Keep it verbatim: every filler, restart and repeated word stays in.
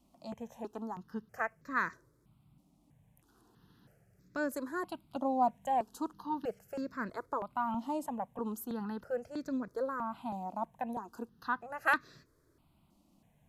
เอ ที เค กันอย่างคึกคักค่ะเปิดสิบห้าจุดตรวจแจกชุดโควิดฟรีผ่านแอปเป๋าตังให้สำหรับกลุ่มเสี่ยงในพื้นที่จังหวัดยะลาแห่รับกันอย่างคึกคักนะคะ